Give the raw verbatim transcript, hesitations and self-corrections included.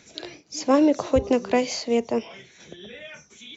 с вами хоть на край света